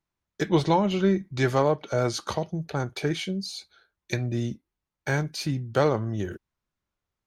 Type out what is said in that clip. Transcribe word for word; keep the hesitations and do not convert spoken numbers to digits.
It was largely developed as cotton plantations in the antebellum years.